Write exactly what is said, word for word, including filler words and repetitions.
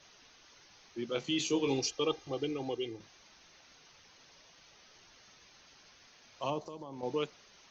بيبقى في شغل مشترك ما بيننا وما بينهم. اه طبعا موضوع